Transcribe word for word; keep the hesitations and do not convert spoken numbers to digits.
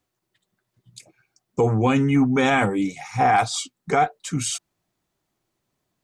The one you marry has got to